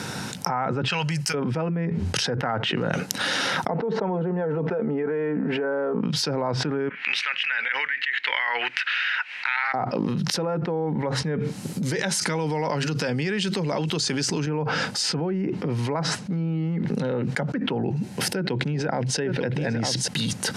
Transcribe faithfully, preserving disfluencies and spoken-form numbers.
a začalo být velmi přetáčivé. A to samozřejmě až do té míry, že se hlásily značné nehody těchto aut a celé to vlastně vyeskalovalo až do té míry, že tohle auto si vysloužilo svoji vlastní kapitolu v této knize A Safe at Any Speed.